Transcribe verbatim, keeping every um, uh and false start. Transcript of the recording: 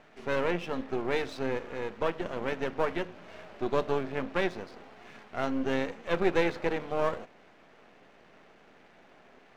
Federation to raise a, a budget, uh, raise their budget to go to different places, and uh, every day is getting more